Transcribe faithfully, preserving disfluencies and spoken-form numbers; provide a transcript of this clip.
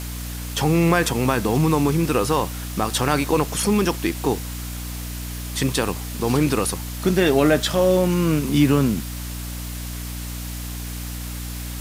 정말 정말 너무너무 힘들어서 막 전화기 꺼놓고 숨은 적도 있고, 진짜로 너무 힘들어서. 근데 원래 처음 일은